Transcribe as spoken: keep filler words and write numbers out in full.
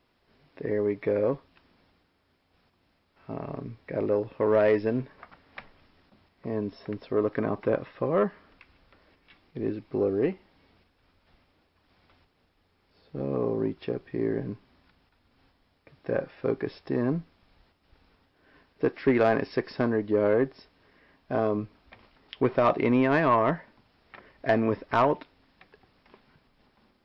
There we go. Um, got a little horizon, and since we're looking out that far, it is blurry. So reach up here and get that focused in. The tree line at six hundred yards. Um, without any I R and without